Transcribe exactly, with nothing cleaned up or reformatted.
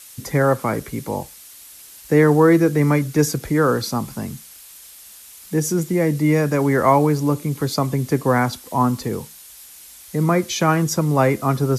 terrify people. They are worried that they might disappear or something. This is the idea that we are always looking for something to grasp onto. It might shine some light onto the